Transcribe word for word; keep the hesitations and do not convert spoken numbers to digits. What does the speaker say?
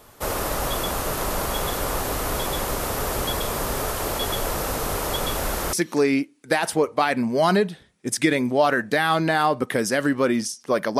Basically, that's what Biden wanted. It's getting watered down now because everybody's like a